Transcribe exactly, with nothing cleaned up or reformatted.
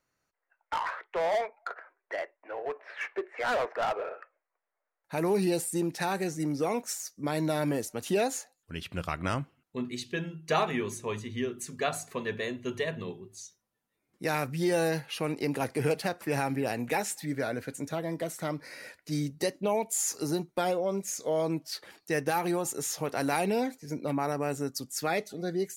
Achtung, Dead Notes Spezialausgabe. Hallo, hier ist sieben Tage, sieben Songs. Mein Name ist Matthias. Und ich bin Ragnar. Und ich bin Darius, heute hier zu Gast von der Band The Dead Notes. Ja, wie ihr schon eben gerade gehört habt, wir haben wieder einen Gast, wie wir alle vierzehn Tage einen Gast haben. Die Dead Notes sind bei uns und der Darius ist heute alleine. Die sind normalerweise zu zweit unterwegs.